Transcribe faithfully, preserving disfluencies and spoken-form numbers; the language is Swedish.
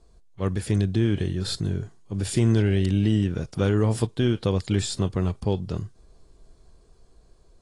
Var befinner du dig just nu? Var befinner du dig i livet? Vad är det du har fått ut av att lyssna på den här podden?